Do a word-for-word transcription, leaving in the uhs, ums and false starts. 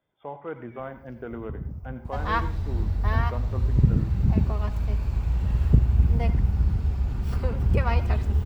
software design and delivery, and pioneering ah. tools ah. and consulting services. Ecco, aspetta. Che vai,